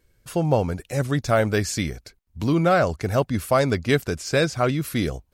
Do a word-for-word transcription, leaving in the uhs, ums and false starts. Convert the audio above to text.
moment every time they see it. Blue Nile can help you find the gift that says how you feel